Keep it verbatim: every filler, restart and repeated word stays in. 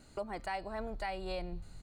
ลมหายใจกูให้มึงใจเย็น